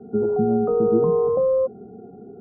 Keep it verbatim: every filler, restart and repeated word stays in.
Wochenlang zu sehen.